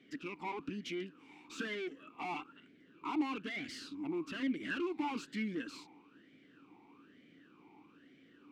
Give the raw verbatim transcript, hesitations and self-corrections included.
You can't call it peachy. So uh, I'm out of gas. I mean, tell me, how do you guys do this?